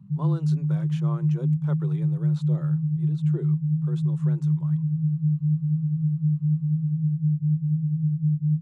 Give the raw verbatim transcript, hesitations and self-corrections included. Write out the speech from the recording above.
Mullins and Bagshaw and Judge Pepperly and the rest are, it is true, personal friends of mine.